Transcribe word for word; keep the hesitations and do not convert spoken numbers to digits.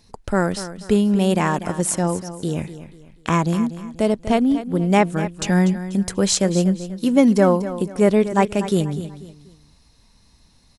purse being made out of a sow's ear, adding that a penny would never turn into a shilling even though it glittered like a guinea.